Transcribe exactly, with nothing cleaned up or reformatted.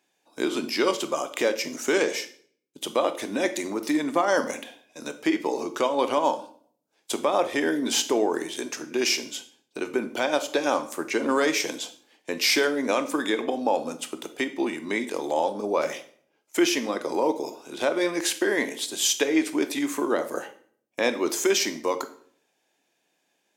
isn't just about catching fish. It's about connecting with the environment and the people who call it home. It's about hearing the stories and traditions that have been passed down for generations and sharing unforgettable moments with the people you meet along the way. Fishing like a local is having an experience that stays with you forever. And with FishingBooker,